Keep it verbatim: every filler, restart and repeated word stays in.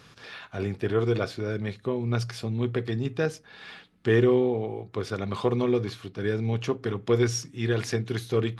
al interior de la Ciudad de México, unas que son muy pequeñitas, pero pues a lo mejor no lo disfrutarías mucho, pero puedes ir al centro histórico